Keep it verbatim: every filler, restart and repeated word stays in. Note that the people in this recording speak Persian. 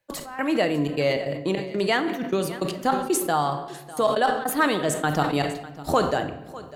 برمی‌دارین دیگه. اینا که میگم تو جزء کتاب نیستا، سوالا از همین قسمت ها میاد. خود دانیم.